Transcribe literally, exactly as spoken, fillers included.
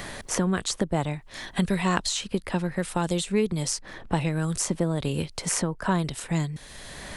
So much the better, and perhaps she could cover her father's rudeness by her own civility to so kind a friend.